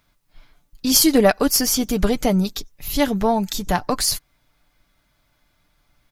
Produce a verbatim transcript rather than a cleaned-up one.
Issu de la haute société britannique, Firbank quitta Oxford.